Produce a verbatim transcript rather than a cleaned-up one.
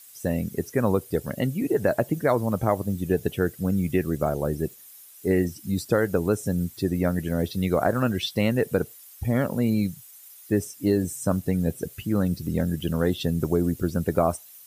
saying it's going to look different. And you did that. I think that was one of the powerful things you did at the church when you did revitalize it, is you started to listen to the younger generation. You go, I don't understand it, but apparently this is something that's appealing to the younger generation, the way we present the gospel.